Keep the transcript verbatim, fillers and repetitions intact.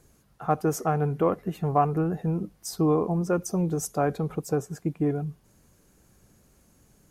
hat es einen deutlichen Wandel hin zur Umsetzung des Dighton-Prozesses gegeben.